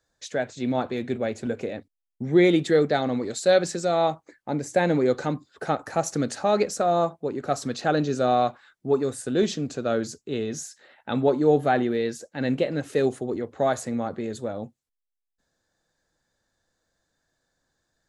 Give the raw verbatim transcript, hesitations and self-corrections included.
strategy might be a good way to look at it. Really drill down on what your services are, understanding what your com- cu- customer targets are, what your customer challenges are, what your solution to those is, and what your value is, and then getting a feel for what your pricing might be as well.